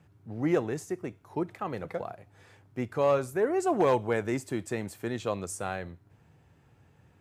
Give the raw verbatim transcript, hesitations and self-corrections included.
realistically could come into okay. play, because there is a world where these two teams finish on the same